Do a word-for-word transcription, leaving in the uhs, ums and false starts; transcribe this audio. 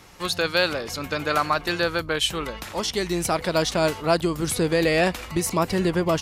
Vürstewelle, suntem de la Matilde Weber Schule. Hoş geldiniz arkadaşlar Radyo Vürstewelle'ye. Biz Matilde Weber